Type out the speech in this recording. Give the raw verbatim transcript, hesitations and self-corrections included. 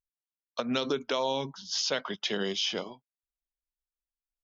Another dog's secretary show.